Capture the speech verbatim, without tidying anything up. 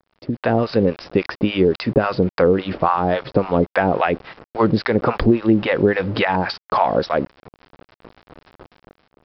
two thousand sixty or two thousand thirty-five, something like that. Like, we're just going to completely get rid of gas cars. Like,